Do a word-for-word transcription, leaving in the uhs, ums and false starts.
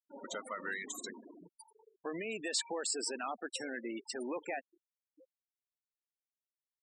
which I find very interesting. For me, this course is an opportunity to look at